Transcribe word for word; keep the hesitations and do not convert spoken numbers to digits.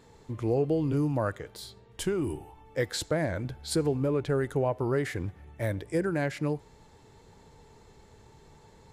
Global new markets. Two, expand civil-military cooperation and international